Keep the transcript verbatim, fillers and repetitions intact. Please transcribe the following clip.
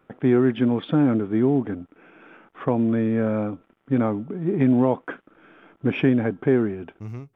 the original sound of the organ from the, uh, you know, in rock Machine Head period. Mm-hmm.